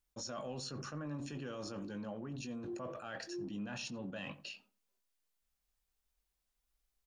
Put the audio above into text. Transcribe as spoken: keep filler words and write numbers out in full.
They are also prominent figures of the Norwegian pop act The National Bank.